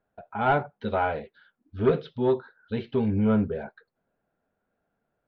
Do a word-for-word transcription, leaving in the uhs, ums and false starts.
A drei Würzburg Richtung Nürnberg.